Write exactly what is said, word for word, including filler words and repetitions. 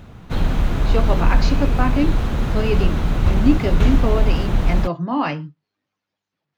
Sjogge op 'e aksjeferpakking, kleurje dyn unike winkoade yn en doch mei!